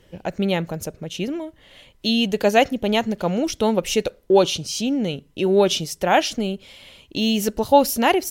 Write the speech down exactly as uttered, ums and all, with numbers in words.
отменяем концепт мачизма и доказать непонятно кому, что он вообще-то очень сильный и очень страшный, и из-за плохого сценария